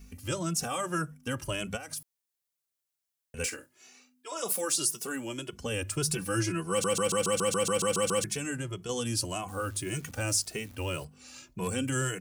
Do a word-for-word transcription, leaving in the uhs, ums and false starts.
villains. However, their plan backfires. Doyle forces the three women to play a twisted version of Russ. Regenerative abilities allow her to incapacitate Doyle. Mohinder